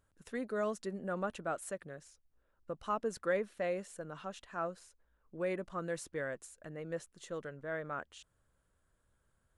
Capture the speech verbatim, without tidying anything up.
The three girls didn't know much about sickness, but Papa's grave face and the hushed house weighed upon their spirits, and they missed the children very much.